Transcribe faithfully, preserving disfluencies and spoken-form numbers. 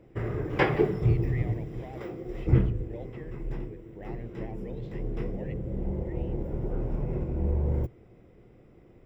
Adriano Prado, she is a realtor with Brown and Brown Real Estate. Good morning.